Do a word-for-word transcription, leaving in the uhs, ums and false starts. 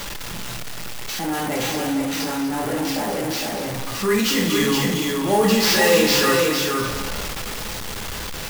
For each of you, what would you say is your